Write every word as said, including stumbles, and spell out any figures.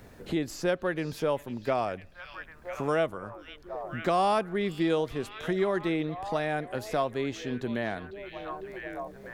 He had separated himself from God forever. God revealed his preordained plan of salvation to man.